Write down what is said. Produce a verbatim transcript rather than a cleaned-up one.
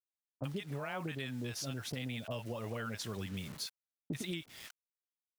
I'm getting grounded in this understanding of what awareness really means. It's,